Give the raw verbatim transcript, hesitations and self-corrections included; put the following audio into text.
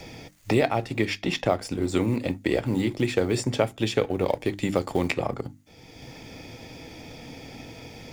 Derartige Stichtagslösungen entbehren jeglicher wissenschaftlicher oder objektiver Grundlage.